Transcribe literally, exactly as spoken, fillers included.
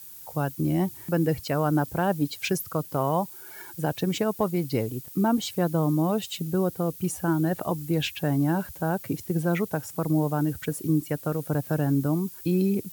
Dokładnie. Będę chciała naprawić wszystko to, za czym się opowiedzieli. Mam świadomość, było to opisane w obwieszczeniach, tak, i w tych zarzutach sformułowanych przez inicjatorów referendum i